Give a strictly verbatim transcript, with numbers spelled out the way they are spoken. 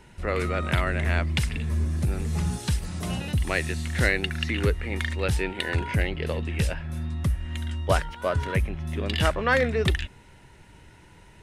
Probably about an hour and a half. And then might just try and see what paint's left in here and try and get all the uh, black spots that I can do on top. I'm not gonna do the